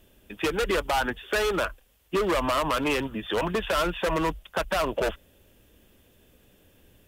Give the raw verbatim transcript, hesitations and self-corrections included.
nti me de ba no say na yewura ma ama na N B C om de san sem no kata nkof